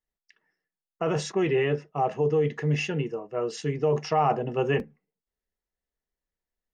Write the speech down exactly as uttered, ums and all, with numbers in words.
Addysgwyd ef a rhoddwyd comisiwn iddo fel swyddog trad yn y fyddin.